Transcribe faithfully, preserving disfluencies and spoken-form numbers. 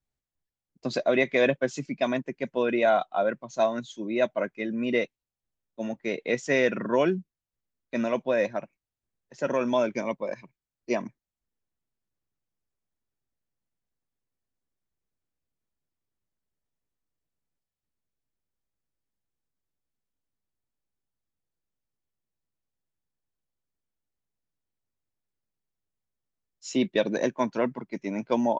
Entonces habría que ver específicamente qué podría haber pasado en su vida para que él mire como que ese rol que no lo puede dejar, ese role model que no lo puede dejar. Dígame. Sí, pierde el control porque tienen como